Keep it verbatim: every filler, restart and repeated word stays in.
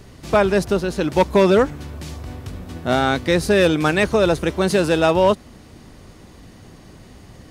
El de estos es el vocoder, uh, que es el manejo de las frecuencias de la voz.